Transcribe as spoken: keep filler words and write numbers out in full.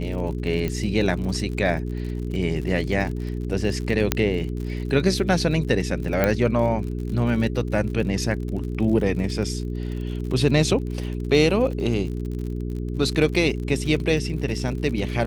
eh, o que sigue la música eh, de allá. Entonces creo que creo que es una zona interesante. La verdad yo no, no me meto tanto en esa cultura, en esas, pues en eso, pero eh, pues creo que, que siempre es interesante viajar